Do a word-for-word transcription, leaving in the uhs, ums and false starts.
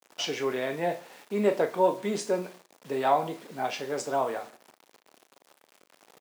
naše življenje in je tako bistven dejavnik našega zdravja.